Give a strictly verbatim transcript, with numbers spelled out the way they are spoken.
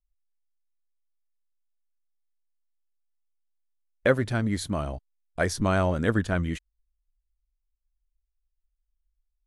Every time you smile, I smile, and every time you